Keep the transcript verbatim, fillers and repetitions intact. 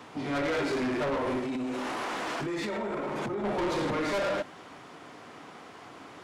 funcionaría el secretario argentino. Le decía, bueno, podemos conceptualizar